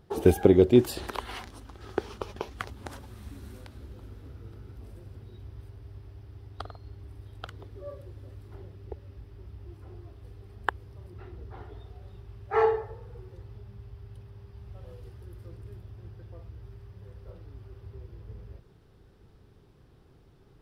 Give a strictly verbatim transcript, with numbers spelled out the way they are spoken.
Sunteți pregătiți?